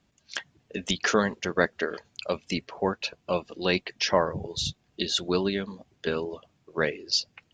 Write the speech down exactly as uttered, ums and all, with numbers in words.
The current director of the Port of Lake Charles is William "Bill" Rayes.